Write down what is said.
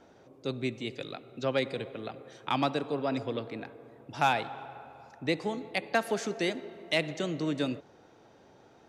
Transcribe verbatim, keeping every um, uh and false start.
তাকবীর দিয়ে ফেললাম, জবাই করে ফেললাম, আমাদের কোরবানি হলো কিনা? ভাই দেখুন, একটা পশুতে একজন দুজন